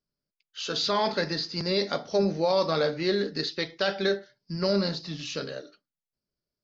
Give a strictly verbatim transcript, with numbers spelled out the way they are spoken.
Ce centre est destiné à promouvoir dans la ville des spectacles non institutionnels.